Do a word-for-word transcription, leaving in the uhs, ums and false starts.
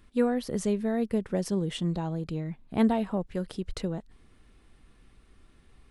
Yours is a very good resolution, Dolly dear, and I hope you'll keep to it.